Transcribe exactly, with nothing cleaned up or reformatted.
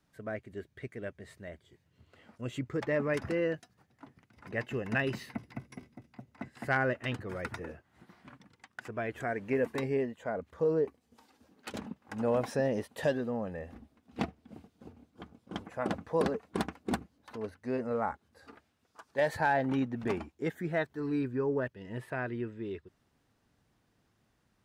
somebody could just pick it up and snatch it. Once you put that right there, you got you a nice solid anchor right there. Somebody try to get up in here to try to pull it, you know what I'm saying? It's tethered on there. I'm trying to pull it so it's good and locked. That's how it need to be. If you have to leave your weapon inside of your vehicle,